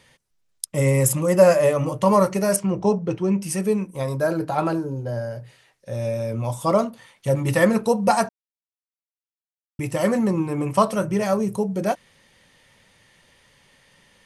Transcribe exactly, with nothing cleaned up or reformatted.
آه، اسمه ايه ده، آه، مؤتمر كده اسمه كوب سبعة وعشرين، يعني ده اللي اتعمل آه، آه، مؤخرا. كان بيتعمل كوب بقى، بيتعمل من من فترة كبيرة قوي كوب ده.